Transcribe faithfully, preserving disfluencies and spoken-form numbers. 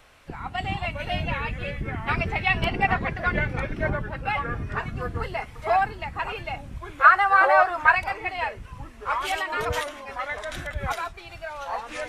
நாங்க சரியா நெருக்கடப்பட்டு அதுக்கு உப்பு இல்ல, சோறு இல்ல, கறி இல்ல, ஆனவான ஒரு மரக்கறி கிடையாது. அப்படியெல்லாம் நாங்க அப்படி இருக்கிற